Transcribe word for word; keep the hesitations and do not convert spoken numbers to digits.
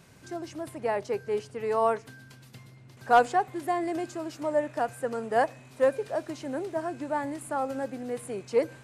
çalışması gerçekleştiriyor. Kavşak düzenleme çalışmaları kapsamında trafik akışının daha güvenli sağlanabilmesi için